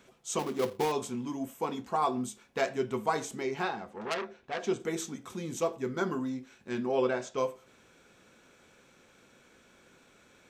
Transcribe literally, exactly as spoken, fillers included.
some of your bugs and little funny problems that your device may have, all right? That just basically cleans up your memory and all of that stuff.